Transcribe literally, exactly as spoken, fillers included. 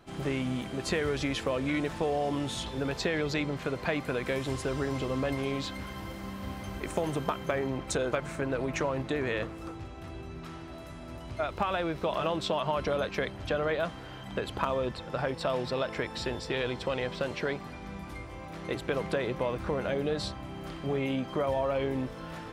the materials used for our uniforms, the materials even for the paper that goes into the rooms or the menus. It forms a backbone to everything that we try and do here. At Palais we've got an on-site hydroelectric generator that's powered the hotel's electric since the early twentieth century. It's been updated by the current owners. We grow our own